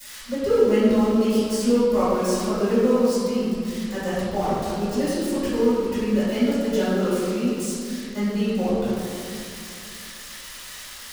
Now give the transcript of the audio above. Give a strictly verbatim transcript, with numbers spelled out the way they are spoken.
The two went on making slow progress, for the river was deep at that point, with little foothold between the end of the jungle of reeds and deep water.